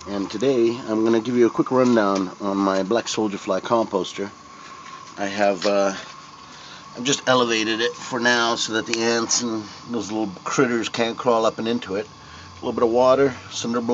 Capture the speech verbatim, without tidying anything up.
And today I'm going to give you a quick rundown on my black soldier fly composter. I have uh, I've just elevated it for now so that the ants and those little critters can't crawl up and into it. A little bit of water, cinder block.